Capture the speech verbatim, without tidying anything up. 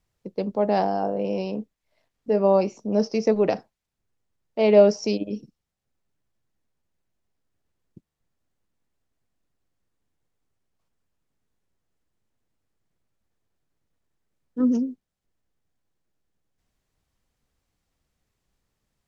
qué temporada de The Voice, no estoy segura, pero sí, ujú,